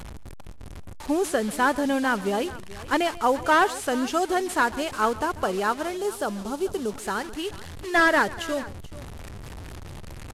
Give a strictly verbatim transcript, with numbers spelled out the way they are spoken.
હું સંસાધનોના વ્યય અને અવકાશ સંશોધન સાથે આવતા પર્યાવરણને સંભવિત નુકસાનથી નારાજ છું.